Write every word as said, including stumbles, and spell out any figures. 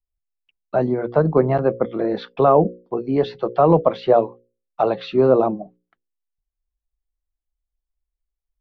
La llibertat guanyada per l'esclau podia ser total o parcial, a elecció de l'amo.